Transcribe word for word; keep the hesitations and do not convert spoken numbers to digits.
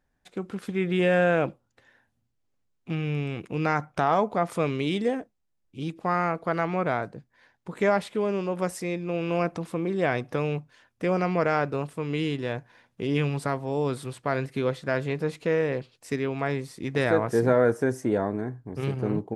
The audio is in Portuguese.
Acho que eu preferiria hum, o Natal com a família e com a, com a namorada. Porque eu acho que o Ano Novo, assim, ele não, não é tão familiar. Então, ter uma namorada, uma família e uns avós, uns parentes que gostam da gente, acho que é, seria o mais Com ideal, certeza assim. é o essencial, né? Você estando Uhum. com